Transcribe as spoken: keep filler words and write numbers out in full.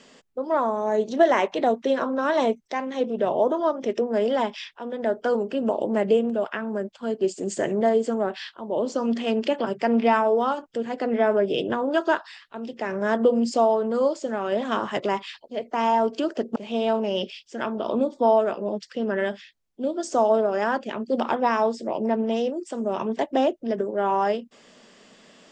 Đúng rồi, với lại cái đầu tiên ông nói là canh hay bị đổ đúng không? Thì tôi nghĩ là ông nên đầu tư một cái bộ mà đem đồ ăn mình thuê kiểu xịn xịn đi, xong rồi ông bổ sung thêm các loại canh rau á, tôi thấy canh rau là dễ nấu nhất á. Ông chỉ cần à, đun sôi nước xong rồi á họ hoặc là có thể tao trước thịt heo nè, xong rồi ông đổ nước vô rồi khi mà nước nó sôi rồi á thì ông cứ bỏ rau xong rồi ông nêm nếm xong rồi ông tắt bếp là được rồi.